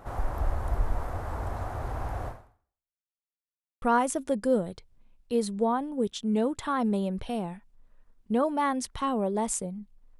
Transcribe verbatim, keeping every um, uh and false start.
Prize of the good is one which no time may impair, no man's power lessen,